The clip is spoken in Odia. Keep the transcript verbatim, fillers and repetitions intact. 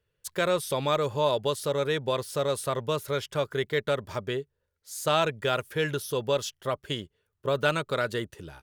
ପୁରସ୍କାର ସମାରୋହ ଅବସରରେ ବର୍ଷର ସର୍ବଶ୍ରେଷ୍ଠ କ୍ରିକେଟର୍ ଭାବେ ସାର୍ ଗାରଫିଲ୍ଡ ସୋବର୍ସ ଟ୍ରଫି ପ୍ରଦାନ କରାଯାଇଥିଲା ।